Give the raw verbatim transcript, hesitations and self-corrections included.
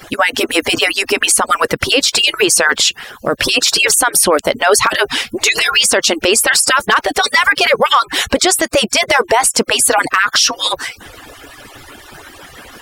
You want to give me a video, you give me someone with a P H D in research or a P H D of some sort that knows how to do their research and base their stuff. Not that they'll never get it wrong, but just that they did their best to base it on actual